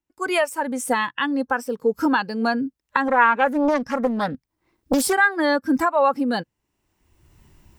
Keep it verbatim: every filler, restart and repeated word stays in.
कुरियार सार्भिसआ आंनि पार्सेलखौ खोमादोंमोन। आं रागा जोंनो ओंखारदोंमोन। बिसोर आंनो खोन्थाबावाखैमोन।